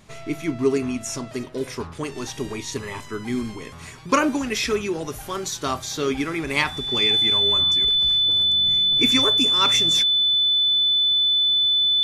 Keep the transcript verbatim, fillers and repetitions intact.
if you really need something ultra pointless to waste an afternoon with. But I'm going to show you all the fun stuff, so you don't even have to play it if you don't want to. If you let the options